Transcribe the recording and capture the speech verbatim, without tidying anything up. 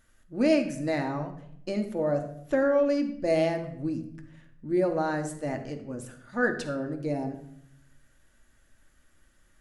Wiggs now, in for a thoroughly bad week, realized that it was her turn again.